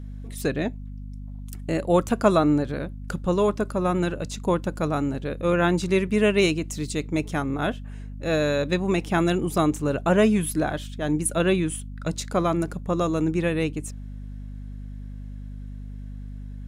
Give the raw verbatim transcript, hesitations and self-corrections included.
üzere e, ortak alanları, kapalı ortak alanları, açık ortak alanları, öğrencileri bir araya getirecek mekanlar e, ve bu mekanların uzantıları, arayüzler, yani biz arayüz, açık alanla kapalı alanı bir araya getir.